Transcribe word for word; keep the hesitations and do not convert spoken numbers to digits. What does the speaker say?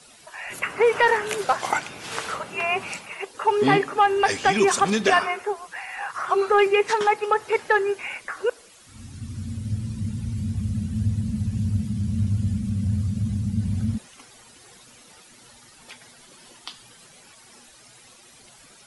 달달한 맛, 거기에 새콤달콤한 음? 맛까지 합치하면서 아무도 예상하지 못했더니 그...